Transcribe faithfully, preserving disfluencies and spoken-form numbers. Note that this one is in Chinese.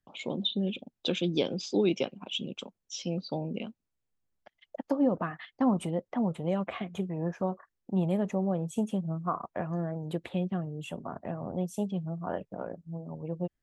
说呢？是那种就是严肃一点的，还是那种轻松一点？它都有吧。但我觉得，但我觉得要看，就比如说你那个周末你心情很好，然后呢你就偏向于什么，然后那心情很好的时候，然后呢我就会